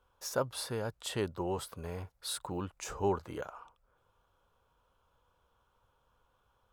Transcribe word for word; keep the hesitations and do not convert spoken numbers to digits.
سب سے اچھے دوست نے اسکول چھوڑ دیا۔